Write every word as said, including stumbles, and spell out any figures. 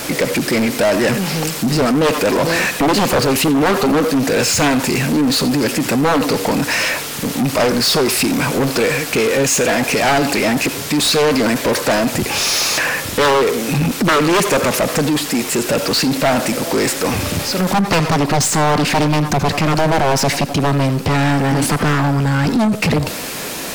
i capputi in Italia, uh-huh. bisogna ammetterlo. Invece ha fatto dei film molto molto interessanti, io mi sono divertita molto con un paio di suoi film, oltre che essere anche altri, anche più seri e importanti. E, beh, lì è stata fatta giustizia, è stato simpatico questo. Sono contenta di questo riferimento perché era doveroso effettivamente, eh? È stata una incredibile